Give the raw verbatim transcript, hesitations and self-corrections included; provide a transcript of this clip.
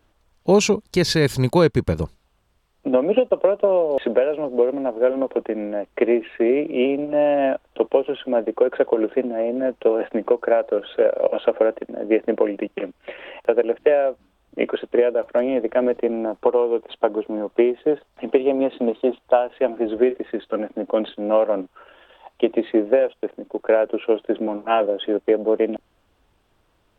όσο και σε εθνικό επίπεδο. Νομίζω το πρώτο συμπέρασμα που μπορούμε να βγάλουμε από την κρίση είναι το πόσο σημαντικό εξακολουθεί να είναι το εθνικό κράτος όσον αφορά την διεθνή πολιτική. Τα τελευταία είκοσι με τριάντα χρόνια, ειδικά με την πρόοδο της παγκοσμιοποίησης, υπήρχε μια συνεχή τάση αμφισβήτησης των εθνικών συνόρων και της ιδέας του εθνικού κράτους ως της μονάδας η οποία μπορεί να